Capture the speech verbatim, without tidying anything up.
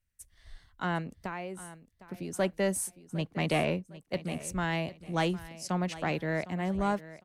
Um, guys, um, reviews like this make my day. It makes my life so much brighter, and I love